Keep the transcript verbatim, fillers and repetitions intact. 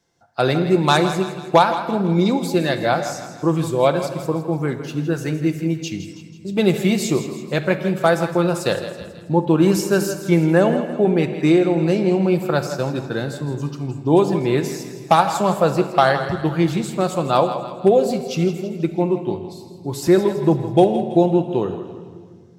além de mais de quatro mil C N Hs provisórias que foram convertidas em definitivo. Esse benefício é para quem faz a coisa certa. Motoristas que não cometeram nenhuma infração de trânsito nos últimos doze meses passam a fazer parte do Registro Nacional Positivo de Condutores, o selo do bom condutor.